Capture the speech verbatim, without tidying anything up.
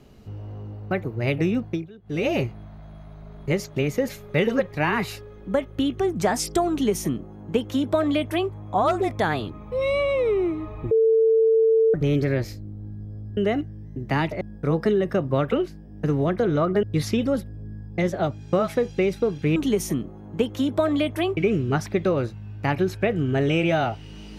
But where do you people play? This place is filled with trash. But people just don't listen. They keep on littering all the time. Mm. Dangerous. And then that broken liquor bottles with water locked in. You see, those is a perfect place for breeding. Listen. They keep on littering. Breeding mosquitoes that will spread malaria.